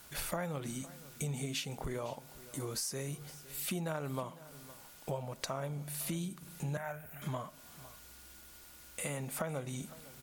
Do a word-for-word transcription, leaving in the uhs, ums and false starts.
Finally, in Haitian Creole, you will say finalement. One more time, finalement. And finally,